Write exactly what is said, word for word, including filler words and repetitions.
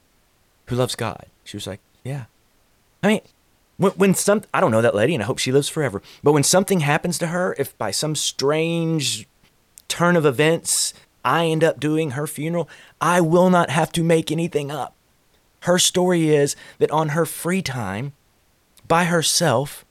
who loves God. She was like, yeah. I mean, when, when some, I don't know that lady, and I hope she lives forever, but when something happens to her, if by some strange turn of events, I end up doing her funeral, I will not have to make anything up. Her story is that on her free time, by herself,